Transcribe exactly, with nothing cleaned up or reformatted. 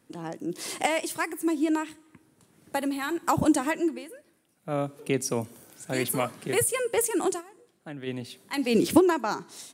unterhalten. Äh, ich frage jetzt mal hier nach, bei dem Herrn, auch unterhalten gewesen? Äh, geht so, sage ich mal. Geht. Bisschen, bisschen unterhalten? Ein wenig. Ein wenig, wunderbar.